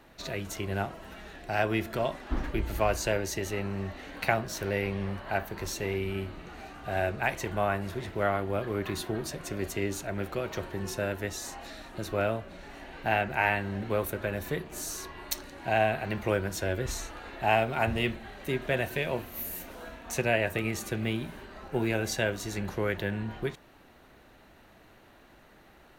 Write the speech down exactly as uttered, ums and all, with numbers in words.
eighteen and up. Uh, we've got we provide services in counselling, advocacy, um, Active Minds, which is where I work, where we do sports activities, and we've got a drop-in service as well, um, and welfare benefits, uh, and employment service. Um, and the the benefit of today, I think, is to meet all the other services in Croydon, which